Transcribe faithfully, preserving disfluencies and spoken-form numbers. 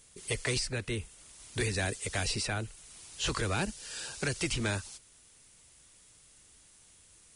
एक्काइस गते दुई हजार एकासी साल शुक्रबार र तिथिमा